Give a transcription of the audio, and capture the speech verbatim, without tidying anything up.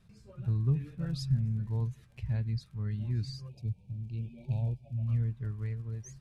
The loafers and golf caddies were used to hanging out near the railways.